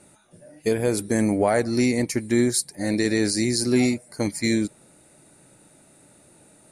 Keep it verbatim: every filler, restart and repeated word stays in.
It has been widely introduced and it is easily confused.